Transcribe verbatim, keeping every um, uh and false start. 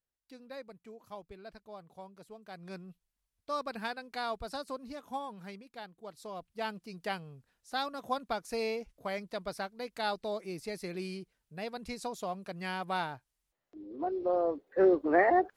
จึงได้บรรจุเข้าเป็นรัฐกรของกระทรวงการเงินต่อปัญหาดังกล่าวประชาชนเรียกร้องให้มีการกวดสอบอย่างจริงจังชาวนครปากเซแขวงจำปาสักได้กล่าวต่อเอเชียเสรีในวันที่ยี่สิบสองกันยาว่ามันบ่ถูกแล้ว